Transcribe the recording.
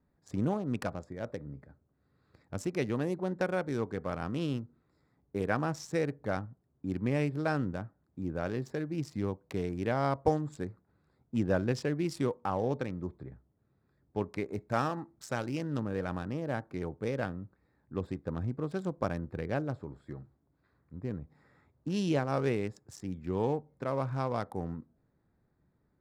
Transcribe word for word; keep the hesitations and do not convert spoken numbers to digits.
sino en mi capacidad técnica. Así que yo me di cuenta rápido que para mí era más cerca irme a Irlanda y darle el servicio que ir a Ponce y darle el servicio a otra industria. Porque estaban saliéndome de la manera que operan los sistemas y procesos para entregar la solución. ¿Entiendes? Y a la vez, si yo trabajaba con